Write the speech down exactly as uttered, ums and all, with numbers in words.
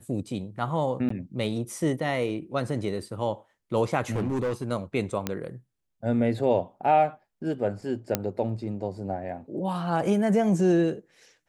附近，然后每一次在万圣节的时候，楼下全部都是那种变装的人。嗯，没错啊，日本是整个东京都是那样。哇，诶，那这样子